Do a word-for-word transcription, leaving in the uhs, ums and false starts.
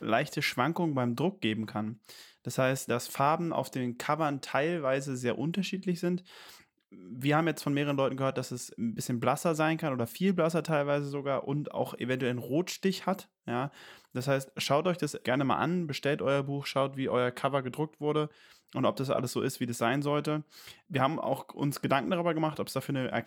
leichte Schwankungen beim Druck geben kann. Das heißt, dass Farben auf den Covern teilweise sehr unterschiedlich sind. Wir haben jetzt von mehreren Leuten gehört, dass es ein bisschen blasser sein kann oder viel blasser teilweise sogar und auch eventuell einen Rotstich hat. Ja, das heißt, schaut euch das gerne mal an, bestellt euer Buch, schaut, wie euer Cover gedruckt wurde und ob das alles so ist, wie das sein sollte. Wir haben auch uns Gedanken darüber gemacht, ob es dafür eine